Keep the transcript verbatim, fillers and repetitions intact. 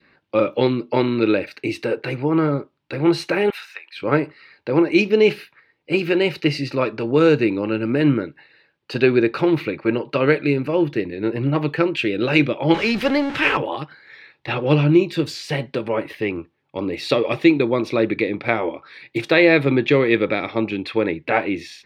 uh, on on the left is that they wanna they wanna stand for things, right? They wanna even if even if this is like the wording on an amendment to do with a conflict we're not directly involved in in, in another country, and Labour aren't even in power. That well, I need to have said the right thing on this. So I think that once Labour get in power, if they have a majority of about one hundred twenty, that is